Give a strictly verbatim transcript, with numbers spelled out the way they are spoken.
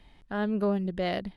I'm going to bed.